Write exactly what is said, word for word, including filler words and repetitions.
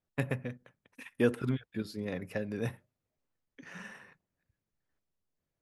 Yatırım yapıyorsun yani kendine.